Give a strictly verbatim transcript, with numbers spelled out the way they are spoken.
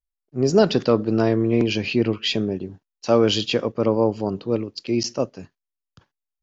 "Nie znaczy to bynajmniej, że chirurg się mylił; całe życie operował wątłe ludzkie istoty."